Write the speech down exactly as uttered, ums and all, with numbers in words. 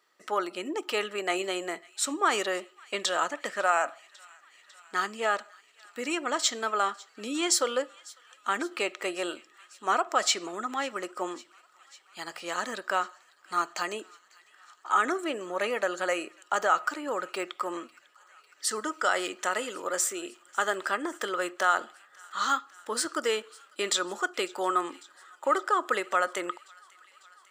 போல் என்ன கேள்வி நை நைன்னு, சும்மா இரு என்று அதட்டுகிறார். நான் யார், பெரியவளா சின்னவளா, நீயே சொல்லு. அணு கேட்கையில் மரப்பாச்சி மௌனமாய் விழிக்கும். எனக்கு யார் இருக்கா, நான் தனி. அணுவின் முறையிடல்களை அது அக்கறையோடு கேட்கும். சுடுகாயை தரையில் உரசி அதன் கன்னத்தில் வைத்தால் ஆ பொசுக்குதே என்று முகத்தை கோணும். கொடுக்காப்புளி பழத்தின்